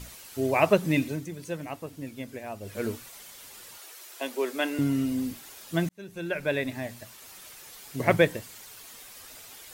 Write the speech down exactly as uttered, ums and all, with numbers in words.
وعطتني ريزنت ايفل سفن عطتني الجيم بلاي هذا الحلو، خلينا نقول من من ثلث اللعبه لنهايتها وحبيته.